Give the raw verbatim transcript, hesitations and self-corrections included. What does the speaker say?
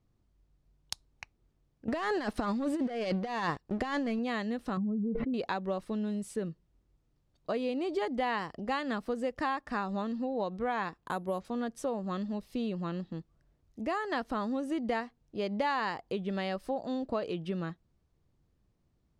Ghana fahodzi da yɛ da a Ghana nya ne fahodzi fi aborɔfo no nsam. Ɔyɛ nigye da a Ghana fodze kaaka hɔn ho wɔ bra a aborɔfo no tew hɔn ho fi hɔn ho. Ghana fahodzi da yɛ da a edwumayɛfo nkɔ edwuma.